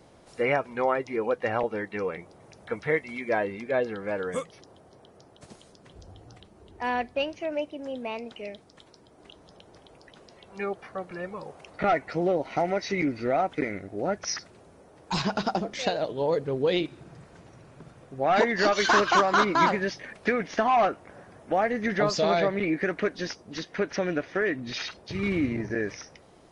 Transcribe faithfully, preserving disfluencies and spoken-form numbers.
They have no idea what the hell they're doing. Compared to you guys, you guys are veterans. Uh, thanks for making me manager. No problemo. God, Khalil, how much are you dropping? What? I'm trying to lower the weight. Why are you dropping so much raw meat? You could just, dude, stop. Why did you drop so much raw meat? You could have put just, just put some in the fridge. Jesus.